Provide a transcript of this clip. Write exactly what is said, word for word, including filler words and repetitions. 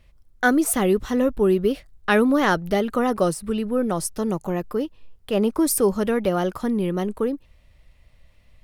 আমি চাৰিওফালৰ পৰিৱেশ আৰু মই আপডাল কৰা গছপুলিবোৰ নষ্ট নকৰাকৈ কেনেকৈ চৌহদৰ দেৱালখন নিৰ্মাণ কৰিম